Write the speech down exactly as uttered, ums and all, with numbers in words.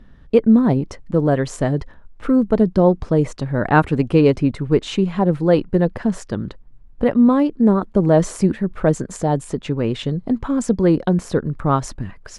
It might, the letter said, prove but a dull place to her after the gaiety to which she had of late been accustomed, but it might not the less suit her present sad situation and possibly uncertain prospects.